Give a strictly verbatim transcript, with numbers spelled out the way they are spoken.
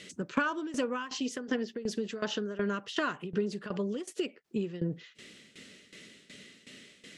The problem is that Rashi sometimes brings midrashim that are not pshat. He brings you Kabbalistic even